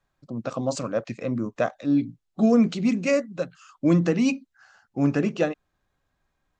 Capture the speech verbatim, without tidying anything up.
في منتخب مصر ولعبت في انبي وبتاع، الجون كبير جدا، وانت ليك وانت ليك يعني